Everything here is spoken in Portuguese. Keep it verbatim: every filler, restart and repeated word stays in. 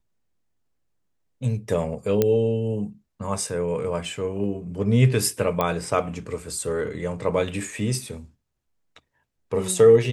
Então, eu. Nossa, eu, eu acho bonito esse trabalho, sabe, de professor. E é um trabalho difícil. Professor Sim. hoje